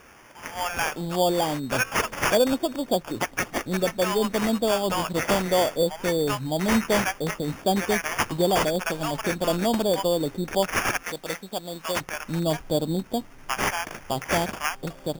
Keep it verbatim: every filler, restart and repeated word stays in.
volando. volando. Pero nosotros aquí, independientemente, vamos disfrutando este momento, este instante, y yo le agradezco como siempre en nombre de todo el equipo que precisamente nos permita pasar este